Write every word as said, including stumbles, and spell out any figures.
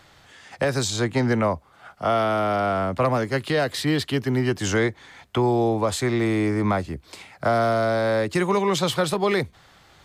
έθεσε σε κίνδυνο α, πραγματικά και αξίες και την ίδια τη ζωή του Βασίλη Δημάκη. Α, κύριε Κουλόγλου, σας ευχαριστώ πολύ.